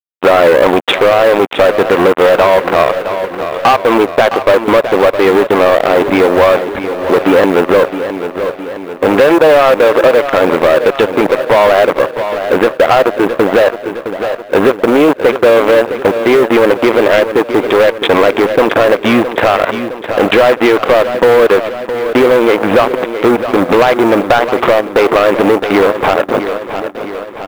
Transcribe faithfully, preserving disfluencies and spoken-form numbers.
and we try and we try to deliver at all costs. Often we sacrifice much of what the original idea was with the end result. And then there are those other kinds of art that just seem to fall out of us, as if the artist is possessed, as if the muse takes over and steers you in a given artistic direction like you're some kind of used car, and drives you across borders, stealing exotic fruits and blagging them back across state lines and into your apartment.